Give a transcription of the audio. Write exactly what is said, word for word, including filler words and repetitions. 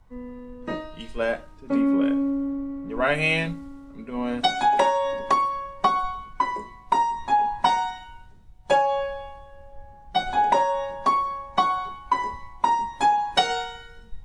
E flat to D flat. Your right hand, I'm doing